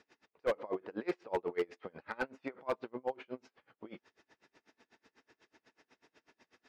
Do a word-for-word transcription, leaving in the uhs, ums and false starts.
So if I were to list all the ways to enhance your positive emotions, we